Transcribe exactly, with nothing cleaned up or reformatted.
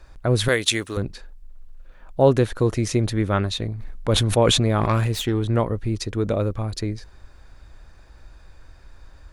I was very jubilant. All difficulties seemed to be vanishing, but unfortunately our history was not repeated with the other parties.